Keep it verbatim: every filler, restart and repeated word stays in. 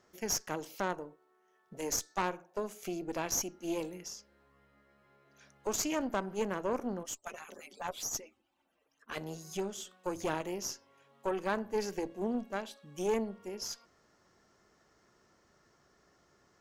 calzado de esparto, fibras y pieles. Cosían también adornos para arreglarse, anillos, collares, colgantes de puntas, dientes,